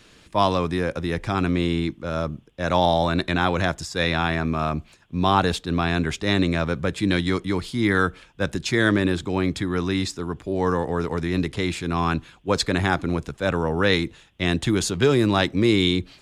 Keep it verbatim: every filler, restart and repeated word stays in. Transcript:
follow the the economy uh, at all, and, and I would have to say I am um, modest in my understanding of it. But you know, you'll you'll hear that the chairman is going to release the report or or, or the indication on what's going to happen with the federal rate. And to a civilian like me,